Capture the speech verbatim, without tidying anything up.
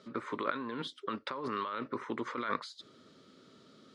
bevor du annimmst und tausendmal, bevor du verlangst.